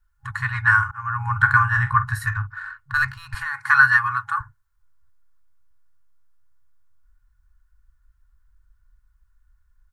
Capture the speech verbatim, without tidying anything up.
তো খেলি না, আমার মনটা কেমন জানি করতেছিল। তাহলে কি খেলা যায় বলো তো?